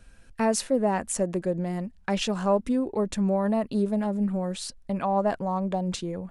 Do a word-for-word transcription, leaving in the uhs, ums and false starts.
"As for that," said the good man, "I shall help you, or to morn at even of an horse, and all that long done to you."